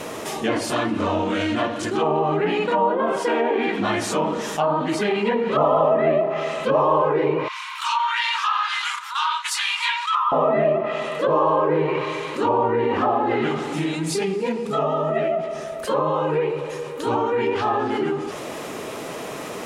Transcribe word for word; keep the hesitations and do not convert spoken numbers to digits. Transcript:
Yes, I'm going up to glory, gonna save my soul. I'll be singing glory, glory, glory, hallelujah. I'll be singing glory, glory, glory, hallelujah. Keep singing glory, glory, glory, hallelujah.